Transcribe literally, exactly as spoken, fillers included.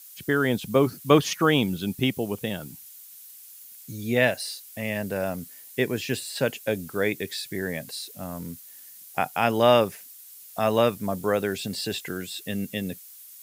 experience both both streams and people within. Yes, and um, it was just such a great experience. Um, I, I love I love my brothers and sisters in in the